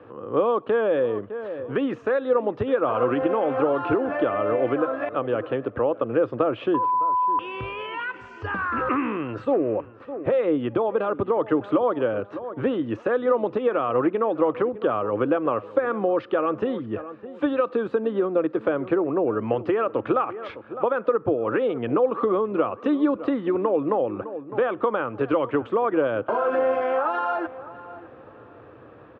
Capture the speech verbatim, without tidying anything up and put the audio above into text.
Okej. Okay. Vi säljer och monterar originaldragkrokar och vi... Ja, men jag kan ju inte prata när det är sånt här shit. Så, hej, David här på Dragkrokslagret. Vi säljer och monterar originaldragkrokar och vi lämnar fem års garanti. fyra tusen niohundranittiofem kronor, monterat och klart. Vad väntar du på? Ring noll sju hundra tio tio noll noll. Välkommen till Dragkrokslagret.